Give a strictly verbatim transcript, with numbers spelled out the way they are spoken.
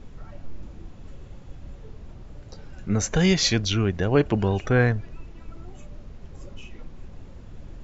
настоящая джой давай поболтаем